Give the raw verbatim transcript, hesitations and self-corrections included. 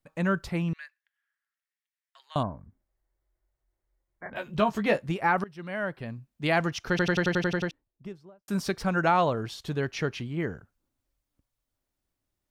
entertainment alone. Don't forget, the average American, the average Christian gives less than six hundred dollars to their church a year.